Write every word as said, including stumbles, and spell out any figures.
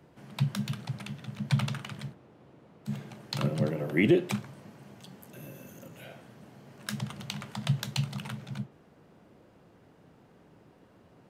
And we're going to read it.